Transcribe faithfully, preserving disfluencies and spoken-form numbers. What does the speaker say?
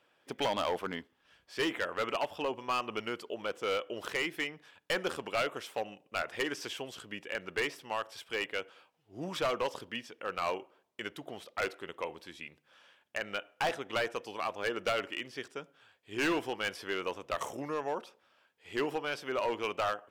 de plannen over nu? Zeker. We hebben de afgelopen maanden benut om met de omgeving en de gebruikers van nou, het hele stationsgebied en de Beestenmarkt te spreken. Hoe zou dat gebied er nou in de toekomst uit kunnen komen te zien? En uh, eigenlijk leidt dat tot een aantal hele duidelijke inzichten. Heel veel mensen willen dat het daar groener wordt. Heel veel mensen willen ook dat het daar